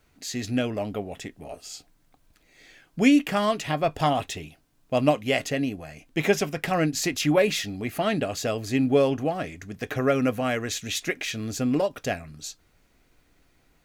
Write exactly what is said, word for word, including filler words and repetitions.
is no longer what it was. We can't have a party. Well, not yet anyway, because of the current situation we find ourselves in worldwide with the coronavirus restrictions and lockdowns.